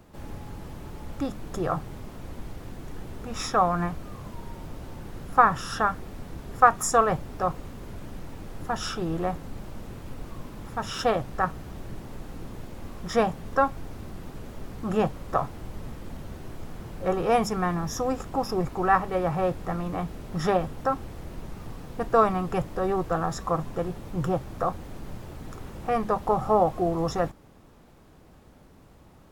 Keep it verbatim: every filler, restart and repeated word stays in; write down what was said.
picchio, piscione, fascia, fazzoletto, fascile, fascetta, getto, getto. Eli ensimmäinen on suihku, suihkulähde ja heittäminen, getto. Ja toinen getto, juutalaiskortteli, getto. Hentoko H kuuluu sieltä